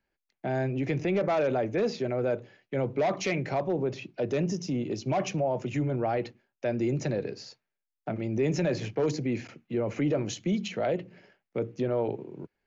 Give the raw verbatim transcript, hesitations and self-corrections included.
And you can think about it like this, you know, that, you know, blockchain coupled with identity is much more of a human right than the internet is. I mean, the internet is supposed to be, you know, freedom of speech, right? But, you know,